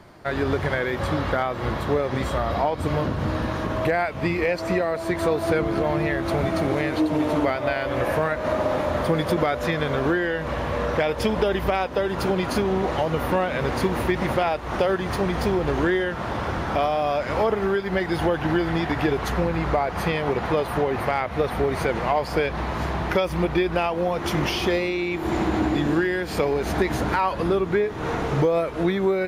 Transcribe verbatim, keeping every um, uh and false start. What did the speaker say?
Now you're looking at a two thousand twelve Nissan Altima. Got the S T R six oh sevens on here in twenty-two inch, twenty-two by nine in the front, twenty-two by ten in the rear. Got a two thirty-five thirty twenty-two on the front and a two fifty-five thirty twenty-two in the rear. Uh, in order to really make this work, you really need to get a twenty by ten with a plus forty-five, plus forty-seven offset. Customer did not want to shave the rear, so it sticks out a little bit, but we would